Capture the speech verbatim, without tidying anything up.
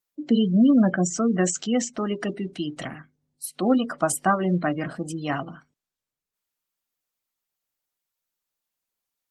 Перед ним на косой доске столика пюпитра. Столик поставлен поверх одеяла.